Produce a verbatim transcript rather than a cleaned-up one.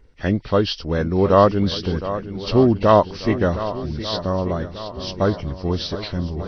came close to where Lord Arden stood, a tall dark figure in the starlight, a spoken voice that trembled.